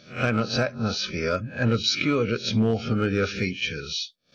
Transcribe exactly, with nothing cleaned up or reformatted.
and its atmosphere, and obscured its more familiar features.